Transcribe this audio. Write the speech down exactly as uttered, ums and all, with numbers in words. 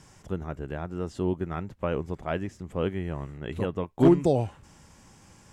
drin hatte. Der hatte das so genannt bei unserer dreißigsten Folge hier. Und hier der Gunter.